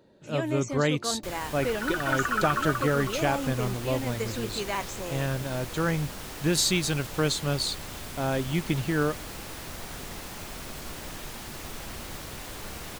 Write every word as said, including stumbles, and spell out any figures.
of the greats like uh, Doctor Gary Chapman on the Love Languages. And uh, during this season of Christmas, uh, you can hear